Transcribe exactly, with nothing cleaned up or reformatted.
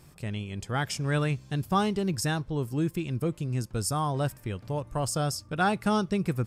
any interaction really, and find an example of Luffy invoking his bizarre left field thought process, but I can't think of a